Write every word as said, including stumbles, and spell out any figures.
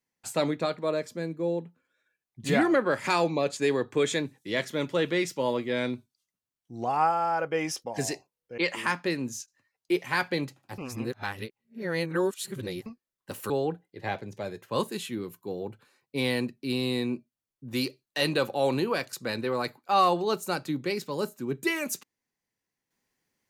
last time we talked about X-Men Gold, do yeah. you remember how much they were pushing the X-Men play baseball again? A lot of baseball. Because it, it happens, it happened at mm-hmm. the first Gold. It happens by the twelfth issue of Gold. And in the end of All New X-Men, they were like, oh, well, let's not do baseball. Let's do a dance.